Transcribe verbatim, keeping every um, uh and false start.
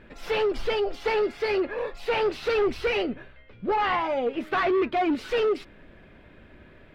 Sing, sing, sing, sing, sing, sing, sing. Way, is that in the game? Sing.